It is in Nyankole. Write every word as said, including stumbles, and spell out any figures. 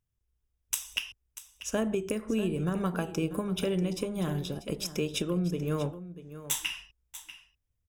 Sabiiti ehwire maama akateeka omuceeri n'ekyenyanja ekiteekire omu binyobwa.